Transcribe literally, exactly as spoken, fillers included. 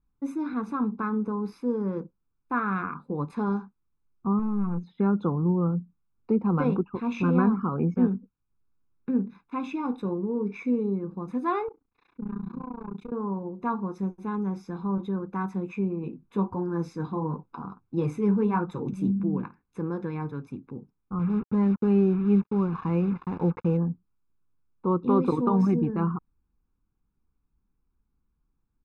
但是他上班都是搭火车。哦，需要走路了，对他蛮不对，错，他需蛮蛮要，好一下。嗯嗯，他需要走路去火车站，然后就到火车站的时候就搭车去做工的时候，呃，也是会要走几步嗯，啦，怎么都要走几步。哦，那那对孕妇还还 OK 了，多多因为说走动会比较是好。